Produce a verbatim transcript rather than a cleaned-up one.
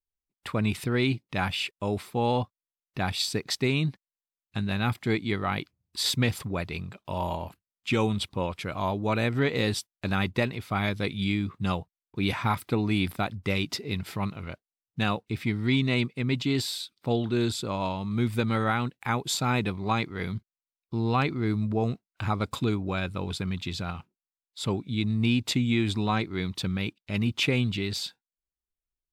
twenty-three dash oh four dash sixteen, and then after it you write Smith Wedding or Jones Portrait or whatever it is, an identifier that you know, but you have to leave that date in front of it. Now, if you rename images, folders, or move them around outside of Lightroom, Lightroom won't have a clue where those images are. So you need to use Lightroom to make any changes